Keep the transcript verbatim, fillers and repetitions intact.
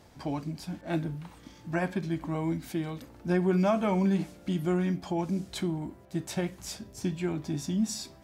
important and a rapidly growing field. They will not only be very important to detect residual disease,